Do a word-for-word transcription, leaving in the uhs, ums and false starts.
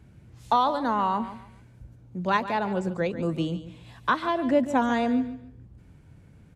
All in all, Black Adam was a great movie. I had a good time.